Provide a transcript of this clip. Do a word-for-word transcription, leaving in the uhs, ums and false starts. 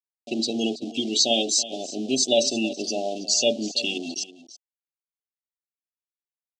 Into a little computer science, uh, and this lesson is on subroutines.